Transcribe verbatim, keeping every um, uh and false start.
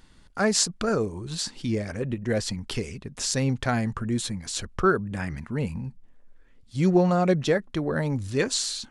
I suppose," he added, addressing Kate, at the same time producing a superb diamond ring, "you will not object to wearing this